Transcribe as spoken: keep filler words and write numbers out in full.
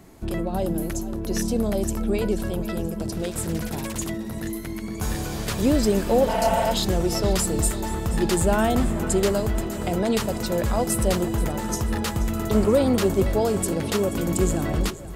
environment to stimulate creative thinking that makes an impact. Using all international resources, we design, develop and manufacture outstanding products, ingrained with the quality of European design